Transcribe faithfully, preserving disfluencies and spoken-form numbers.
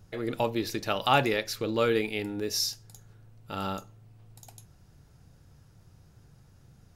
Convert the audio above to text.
We can obviously tell R D X we're loading in this uh,